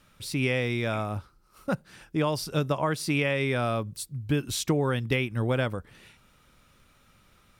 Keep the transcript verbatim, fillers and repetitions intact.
R C A, uh, the all uh, the R C A uh, store in Dayton or whatever.